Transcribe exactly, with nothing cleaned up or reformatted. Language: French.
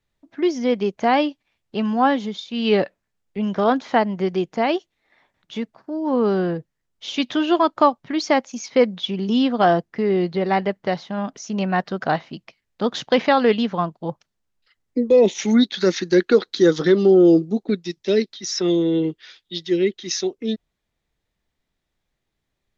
plus de détails et moi, je suis euh, une grande fan de détails. Du coup, euh, je suis toujours encore plus satisfaite du livre euh, que de l'adaptation cinématographique. Donc, je préfère le livre en gros. Bon, oui, tout à fait d'accord qu'il y a vraiment beaucoup de détails qui sont, je dirais, qui sont